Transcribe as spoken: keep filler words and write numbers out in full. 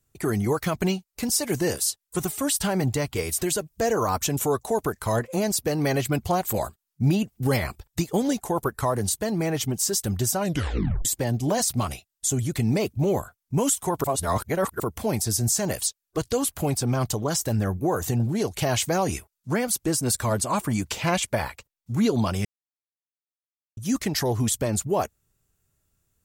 In your company, consider this. For the first time in decades, there's a better option for a corporate card and spend management platform. Meet Ramp, the only corporate card and spend management system designed to spend less money so you can make more. Most corporate now get for points as incentives, but those points amount to less than their worth in real cash value. Ramp's business cards offer you cash back, real money. You control who spends what,